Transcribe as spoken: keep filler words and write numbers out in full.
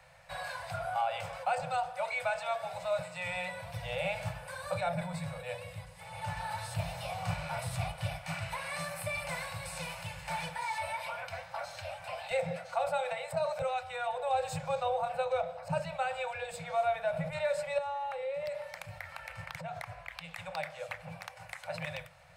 아, 예. 마지막, 여기 마지막 보고서 이제, 예. 여기 앞에 보시죠, 예. 예, 감사합니다. 인사하고 들어갈게요. 오늘 와주신 분 너무 감사하고요. 사진 많이 올려주시기 바랍니다. 피피엘이었습니다. 예. 자, 이동할게요. 가시면 됩니다.